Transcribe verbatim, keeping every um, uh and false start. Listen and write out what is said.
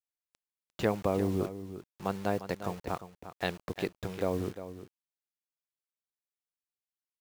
Tiong Bahru Road, Mandai Tekong Park, and Bukit Tunggal Road.